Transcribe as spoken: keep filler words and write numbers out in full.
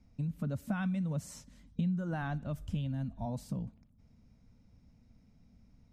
for the famine was in the land of Canaan also.